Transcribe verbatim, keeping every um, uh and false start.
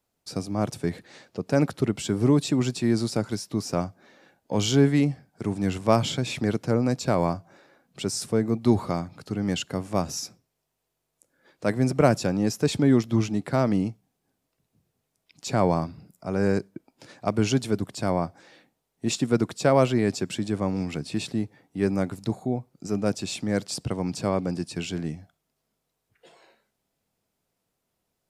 z martwych, to ten, który przywrócił życie Jezusa Chrystusa, ożywi również wasze śmiertelne ciała przez swojego Ducha, który mieszka w was. Tak więc, bracia, nie jesteśmy już dłużnikami ciała, ale aby żyć według ciała. Jeśli według ciała żyjecie, przyjdzie wam umrzeć. Jeśli jednak w duchu zadacie śmierć sprawom ciała, będziecie żyli.